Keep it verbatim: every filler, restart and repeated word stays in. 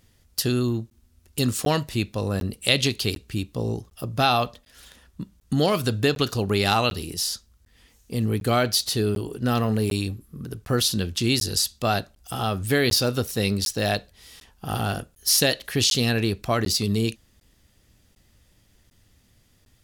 to inform people and educate people about more of the biblical realities in regards to not only the person of Jesus, but uh, various other things that uh, set Christianity apart as unique.